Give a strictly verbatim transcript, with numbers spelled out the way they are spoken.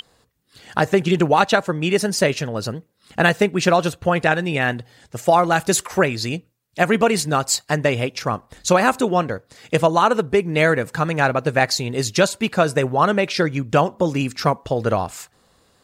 I think you need to watch out for media sensationalism. And I think we should all just point out in the end, the far left is crazy. Everybody's nuts and they hate Trump. So I have to wonder if a lot of the big narrative coming out about the vaccine is just because they want to make sure you don't believe Trump pulled it off.